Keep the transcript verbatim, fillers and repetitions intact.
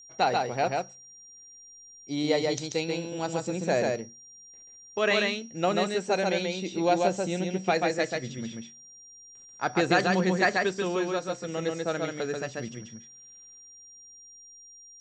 capitais, correto? E a gente tem um assassino em série. Porém, não necessariamente o assassino que faz as sete vítimas. Apesar de morrer sete pessoas, o assassino não necessariamente faz as sete vítimas.